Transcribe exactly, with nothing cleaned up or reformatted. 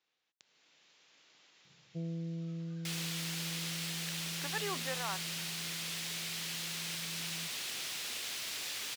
Говори убираться.